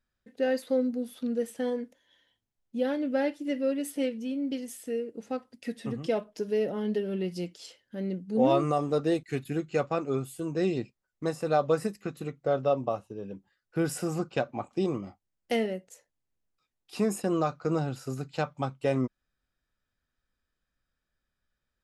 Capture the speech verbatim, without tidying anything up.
Tekrar son bulsun desen, yani belki de böyle sevdiğin birisi ufak bir Hı kötülük hı. yaptı ve aniden ölecek. Hani O bunun anlamda değil, kötülük yapan ölsün değil. Mesela basit kötülüklerden bahsedelim. Hırsızlık yapmak değil mi? evet. Kimsenin hakkına hırsızlık yapmak gelmiyor.